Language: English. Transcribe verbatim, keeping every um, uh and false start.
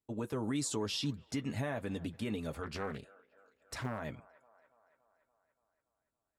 with a resource she didn't have in the beginning of her journey: time.